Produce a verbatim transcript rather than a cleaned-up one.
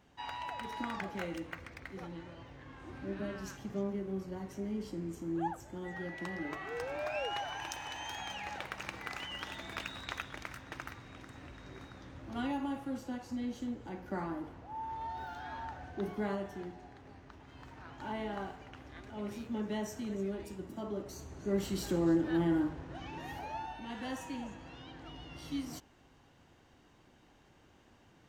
It's complicated, isn't it? Everybody just keep on getting those vaccinations and it's going to get better. When I got my first vaccination, I cried with gratitude. I uh, I was with my bestie and we went to the Publix grocery store in Atlanta. My bestie, she's